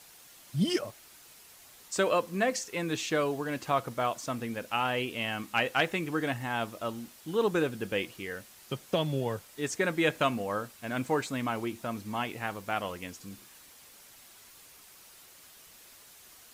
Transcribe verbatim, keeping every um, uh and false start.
Yeah. So up next in the show, we're going to talk about something that I am... I, I think we're going to have a little bit of a debate here. The thumb war. It's going to be a thumb war, and unfortunately my weak thumbs might have a battle against them.